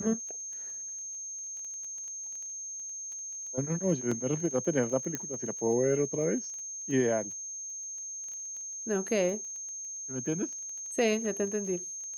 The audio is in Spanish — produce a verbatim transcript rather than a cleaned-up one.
Ujú. No, no, no, yo me refiero a tener la película, si la puedo ver otra vez, ideal. Ok, ¿Sí me entiendes? sí, ya te entendí.